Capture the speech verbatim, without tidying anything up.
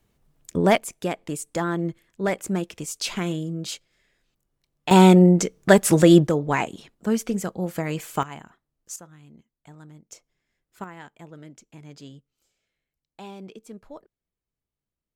Let's get this done. Let's make this change. And let's lead the way. Those things are all very fire sign element, fire element energy. And it's important